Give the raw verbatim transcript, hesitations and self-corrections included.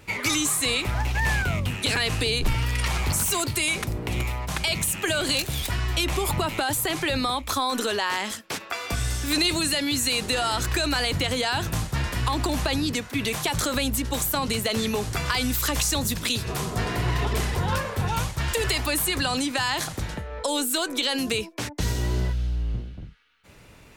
Glisser, grimper, sauter, explorer et pourquoi pas simplement prendre l'air. Venez vous amuser dehors comme à l'intérieur, en compagnie de plus de quatre-vingt-dix pour cent des animaux, à une fraction du prix. Tout est possible en hiver, aux Zoo de Granby.